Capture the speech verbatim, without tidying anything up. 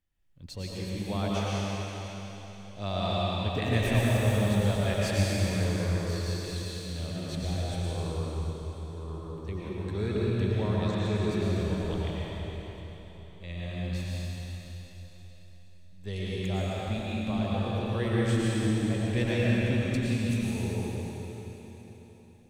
It's like if you watch uh, like the N F L films about that season, you know, these guys were, they were good, they weren't as good as they were playing. And they got beaten by the Raiders, who had been a good team